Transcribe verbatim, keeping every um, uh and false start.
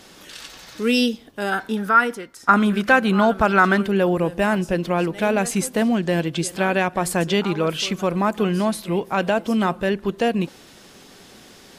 Am invitat din nou Parlamentul European pentru a lucra la sistemul de înregistrare a pasagerilor și formatul nostru a dat un apel puternic